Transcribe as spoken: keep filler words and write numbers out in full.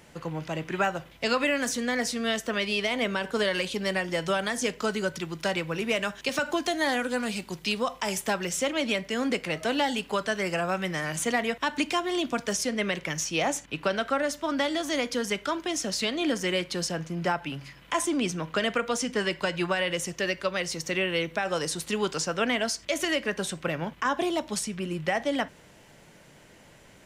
como para el privado. El gobierno nacional asumió esta medida en el marco de la Ley General de Aduanas y el Código Tributario Boliviano, que facultan al órgano ejecutivo a establecer mediante un decreto la alícuota del gravamen arancelario aplicable en la importación de mercancías y cuando correspondan los derechos de compensación y los derechos antidumping. Asimismo, con el propósito de coadyuvar en el sector de comercio exterior en el pago de sus tributos aduaneros, este decreto supremo abre la posibilidad de la